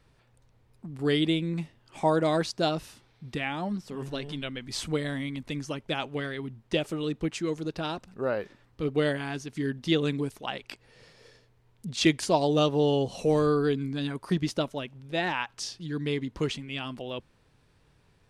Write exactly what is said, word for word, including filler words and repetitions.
rating hard R stuff down, sort of mm-hmm. like, you know, maybe swearing and things like that, where it would definitely put you over the top. Right. But whereas if you're dealing with like Jigsaw level horror and, you know, creepy stuff like that, you're maybe pushing the envelope.